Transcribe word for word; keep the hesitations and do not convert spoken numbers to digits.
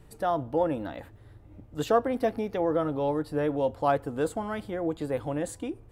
style boning knife. The sharpening technique that we're going to go over today will apply to this one right here, which is a Honiski.